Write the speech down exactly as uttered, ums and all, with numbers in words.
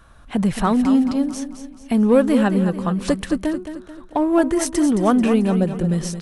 Had they found the Indians? And were they having a conflict with them? Or were they still wandering amid the mist?